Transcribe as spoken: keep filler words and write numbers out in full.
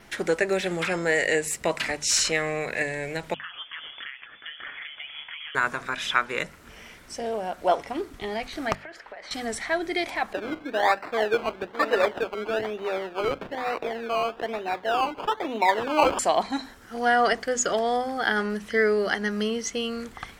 do tego, że możemy spotkać się na Lada w Warszawie. So, uh, welcome. And actually my first question is, how did it happen that uh, we have the privilege of enjoying your work uh, in Canada starting morning also? Well, it was all um, through an amazing